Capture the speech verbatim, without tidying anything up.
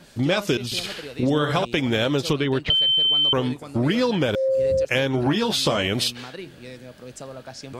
methods were helping them, and so they were from real medicine and real science.